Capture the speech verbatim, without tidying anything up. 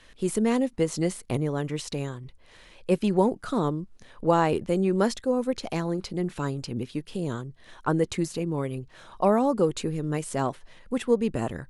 He's a man of business, and he'll understand. If he won't come, why, then you must go over to Allington and find him, if you can, on the Tuesday morning, or I'll go to him myself, which will be better.